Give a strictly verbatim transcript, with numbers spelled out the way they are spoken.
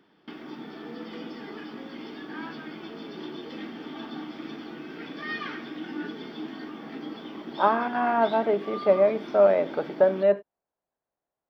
Ah, vale, sí, sí había visto el cosito en Netflix.